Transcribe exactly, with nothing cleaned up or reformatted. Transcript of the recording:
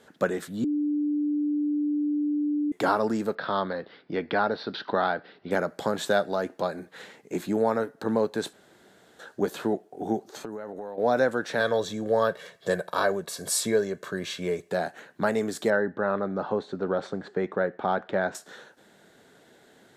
But if you gotta leave a comment, you gotta subscribe, you gotta punch that like button. If you want to promote this with through through whatever channels you want, then I would sincerely appreciate that. My name is Gary Brown. I'm the host of the Wrestling's Fake Right podcast.